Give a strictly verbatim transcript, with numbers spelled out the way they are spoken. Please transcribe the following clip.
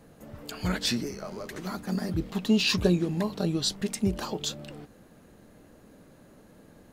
Amarachi, how can I be putting sugar in your mouth and you're spitting it out?